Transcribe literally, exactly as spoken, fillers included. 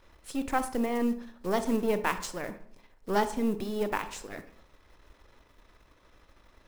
If you trust a man, let him be a bachelor. Let him be a bachelor.